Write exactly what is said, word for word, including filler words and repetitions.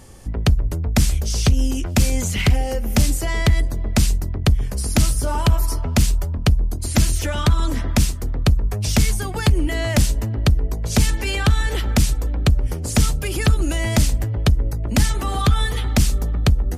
She is heaven sent, so soft, so strong. She's a winner, champion, superhuman, number one.